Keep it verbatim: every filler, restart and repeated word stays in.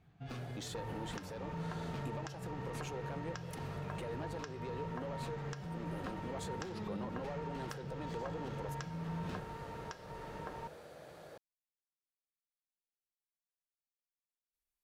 y ser muy sincero, y vamos a hacer un proceso de cambio que además, ya le diría yo, no va a ser, no va a ser brusco, no, no va a haber un enfrentamiento, va a haber un proceso.